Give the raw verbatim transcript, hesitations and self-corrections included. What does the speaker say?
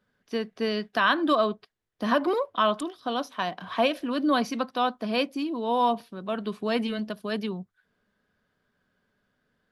ت ت تعنده أو ت تهاجمه على طول خلاص ه هيقفل ودنه وهيسيبك تقعد تهاتي وهو ف برضه في وادي وأنت في وادي و